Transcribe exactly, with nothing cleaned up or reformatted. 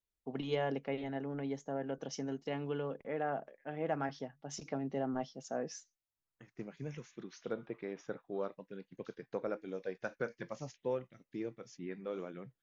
cubría, le caían al uno y ya estaba el otro haciendo el triángulo. Era, era magia, básicamente era magia, ¿sabes? ¿Te imaginas lo frustrante que es ser jugar contra un equipo que te toca la pelota y estás, per- te pasas todo el partido persiguiendo el balón?